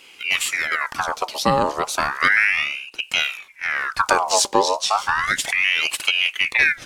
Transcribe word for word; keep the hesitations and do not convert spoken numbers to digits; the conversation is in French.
Merci d'avoir présenté tout ça, je vois que c'est vraiment tout un dispositif extrêmement extrêmement inquiétant.